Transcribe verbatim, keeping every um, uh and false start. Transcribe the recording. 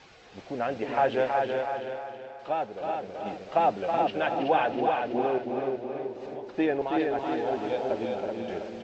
بيكون عندي حاجة قادرة قابلة، مش نعطي وعد وعد وقتيا ومعين نعطي